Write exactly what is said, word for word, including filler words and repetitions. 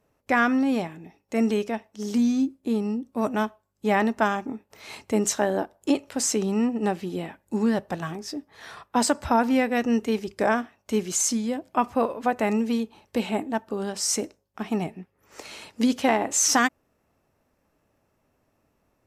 gamle hjerne, den ligger lige inde under hjernebarken. Den træder ind på scenen, når vi er ude af balance, og så påvirker den det, vi gør, det vi siger, og på hvordan vi behandler både os selv og hinanden. Vi kan sagtens